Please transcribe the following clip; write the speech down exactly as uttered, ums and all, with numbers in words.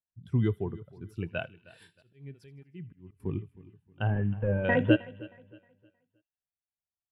through your photographs. It's like that. So I think it's pretty beautiful. And uh, that,